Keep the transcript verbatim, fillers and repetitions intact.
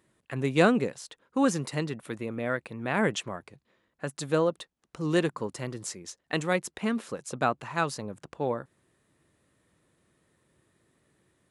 And the youngest, who was intended for the American marriage market, has developed political tendencies and writes pamphlets about the housing of the poor.